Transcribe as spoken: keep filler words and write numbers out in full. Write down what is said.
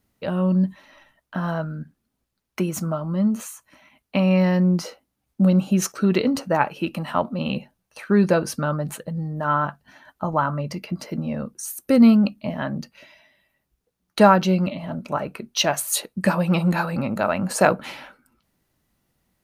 own um, these moments. And when he's clued into that, he can help me through those moments and not allow me to continue spinning and dodging and like just going and going and going. So